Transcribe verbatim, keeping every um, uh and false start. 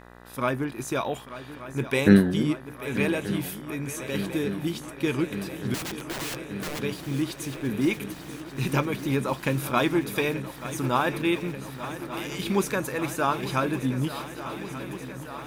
Freiwild ist ja auch eine Band, die relativ ins rechte Licht gerückt wird, im rechten Licht sich bewegt. Da möchte ich jetzt auch kein Freiwild-Fan zu nahe treten. Ich muss ganz ehrlich sagen, ich halte die nicht